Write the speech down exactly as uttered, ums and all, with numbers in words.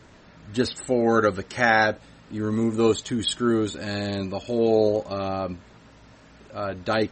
just forward of the cab. You remove those two screws, and the whole um, uh, dike